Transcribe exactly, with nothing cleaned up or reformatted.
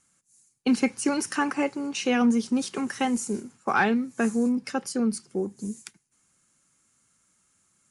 Infektionskrankheiten scheren sich nicht um Grenzen, vor allem bei hohen Migrationsquoten.